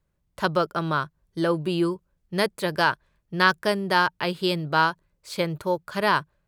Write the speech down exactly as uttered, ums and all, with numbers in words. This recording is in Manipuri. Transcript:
ꯊꯕꯛ ꯑꯃ ꯂꯧꯕꯤꯌꯨ, ꯅꯠꯇ꯭ꯔꯒ ꯅꯥꯀꯟꯗ ꯑꯍꯦꯟꯕ ꯁꯦꯟꯊꯣꯛ ꯈꯔ